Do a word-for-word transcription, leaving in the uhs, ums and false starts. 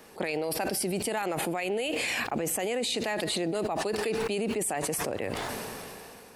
Украина о статусе ветеранов войны оппозиционеры считают очередной попыткой переписать историю.